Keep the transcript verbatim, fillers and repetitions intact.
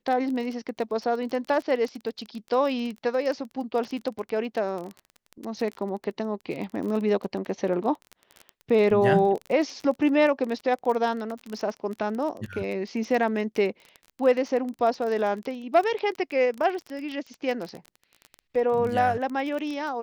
detalles me dices qué te ha pasado. Intenta hacer éxito chiquito y te doy eso puntualcito porque ahorita, no sé, como que tengo que, me, me olvidó que tengo que hacer algo. Ya, Pero es lo primero que me estoy acordando, ¿no? Tú me estás contando ya. que sinceramente puede ser un paso adelante y va a haber gente que va a seguir resistiéndose, pero la, Ya. la mayoría